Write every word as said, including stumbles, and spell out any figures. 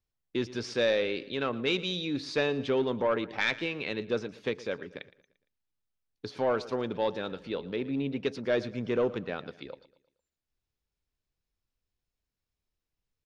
is to say, you know, maybe you send Joe Lombardi packing and it doesn't fix everything as far as throwing the ball down the field. Maybe you need to get some guys who can get open down the field.